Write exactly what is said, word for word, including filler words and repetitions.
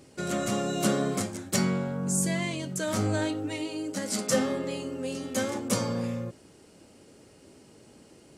You say you don't like me, that you don't need me no more.